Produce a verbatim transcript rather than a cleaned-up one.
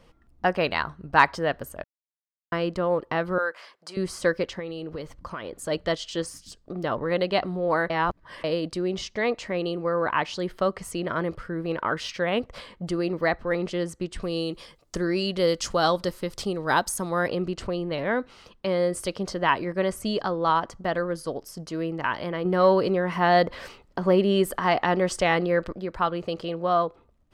Okay, now back to the episode. I don't ever do circuit training with clients. Like that's just, no, we're going to get more yeah, doing strength training where we're actually focusing on improving our strength, doing rep ranges between three to twelve to fifteen reps, somewhere in between there, and sticking to that. You're going to see a lot better results doing that. And I know in your head, ladies, I understand you're you're probably thinking, well,